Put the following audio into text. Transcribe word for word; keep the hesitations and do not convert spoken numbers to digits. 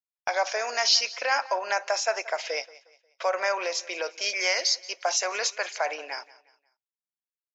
Agafeu una xicra o una tassa de cafè, formeu les pilotilles i passeu-les per farina.